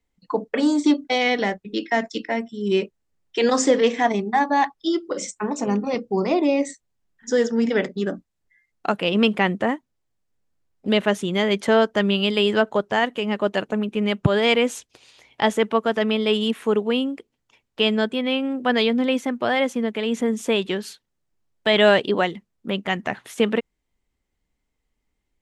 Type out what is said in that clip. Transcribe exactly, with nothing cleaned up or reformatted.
típico príncipe, la típica chica que, que no se deja de nada y pues estamos hablando de poderes. Eso es muy divertido. Ok, me encanta. Me fascina. De hecho, también he leído Acotar, que en Acotar también tiene poderes. Hace poco también leí Furwing, que no tienen, bueno, ellos no le dicen poderes, sino que le dicen sellos. Pero igual, me encanta. Siempre